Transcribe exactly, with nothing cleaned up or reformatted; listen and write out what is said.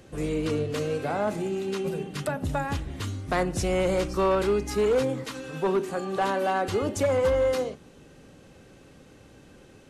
पापा पांचे करू छे बहुत ठंडा लागू छे।